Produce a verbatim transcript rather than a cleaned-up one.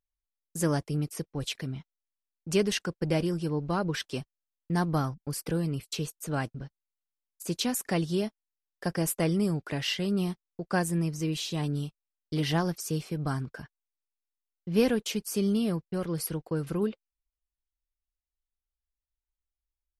золотыми цепочками. Дедушка подарил его бабушке на бал, устроенный в честь свадьбы. Сейчас колье, как и остальные украшения, указанные в завещании, лежало в сейфе банка. Вера чуть сильнее уперлась рукой в руль